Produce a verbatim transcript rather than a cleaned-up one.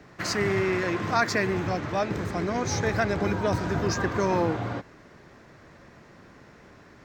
Άξια είναι το Advan προφανώς. Είχαν πολύ πιο αθλητικούς και πιο